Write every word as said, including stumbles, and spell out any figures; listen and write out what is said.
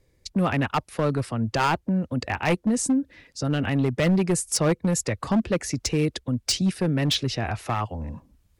Nicht nur eine Abfolge von Daten und Ereignissen, sondern ein lebendiges Zeugnis der Komplexität und Tiefe menschlicher Erfahrungen.